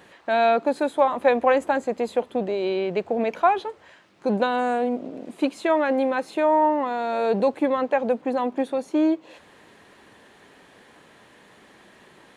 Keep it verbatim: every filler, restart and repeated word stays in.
Euh, que ce soit, enfin pour l'instant c'était surtout des, des courts-métrages, que dans fiction, animation, euh, documentaire de plus en plus aussi.